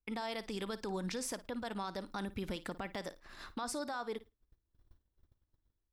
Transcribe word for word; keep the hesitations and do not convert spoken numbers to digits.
இரண்டாயிரத்தி இருபத்தி ஒன்று செப்டம்பர் மாதம் அனுப்பி வைக்கப்பட்டது. மசோதாவிற்கு